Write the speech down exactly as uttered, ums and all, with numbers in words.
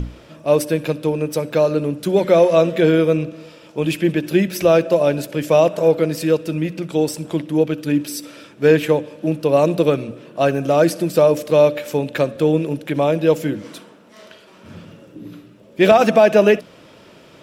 aus den Kantonen Sankt Gallen und Thurgau angehören und ich bin Betriebsleiter eines privat organisierten mittelgroßen Kulturbetriebs, welcher unter anderem einen Leistungsauftrag von Kanton und Gemeinde erfüllt. Gerade bei der letzten